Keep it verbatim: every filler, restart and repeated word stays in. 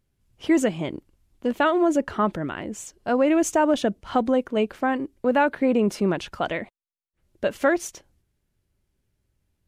Here's a hint. The fountain was a compromise, a way to establish a public lakefront without creating too much clutter. But first,